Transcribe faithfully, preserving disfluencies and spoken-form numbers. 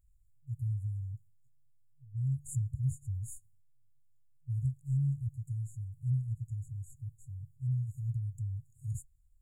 Because some postures, I think any application, any application of scripture, any how do we do it has